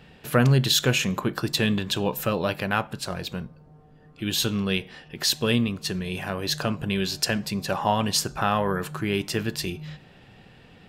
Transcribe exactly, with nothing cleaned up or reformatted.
Friendly discussion quickly turned into what felt like an advertisement. He was suddenly explaining to me how his company was attempting to harness the power of creativity